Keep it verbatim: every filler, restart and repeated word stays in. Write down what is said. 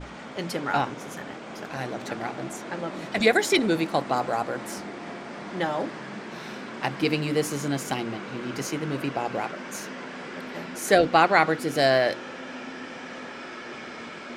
And Tim Robbins oh. is in it. So. I love Tim Robbins. I love him. Have you ever seen a movie called Bob Roberts? No. I'm giving you this as an assignment. You need to see the movie Bob Roberts. Okay. So Bob Roberts is a